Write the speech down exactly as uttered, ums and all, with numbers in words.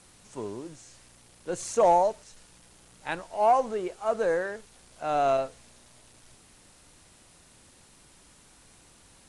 foods, the salt, and all the other uh,